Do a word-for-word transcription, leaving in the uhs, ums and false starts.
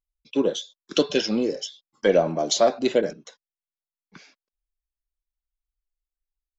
pintures, totes unides, però amb alçat diferent.